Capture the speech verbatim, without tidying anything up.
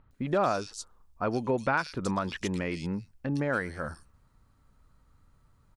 If he does, I will go back to the Munchkin Maiden and marry her.